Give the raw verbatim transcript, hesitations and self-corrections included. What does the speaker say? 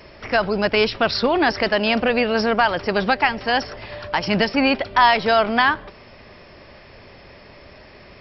Que avui mateix persones que tenien previst reservar les seves vacances hagin decidit ajornar